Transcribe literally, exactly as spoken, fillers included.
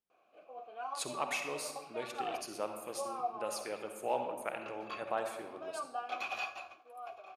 Zum Abschluss möchte ich zusammenfassen, dass wir Reformen und Veränderungen herbeiführen müssen.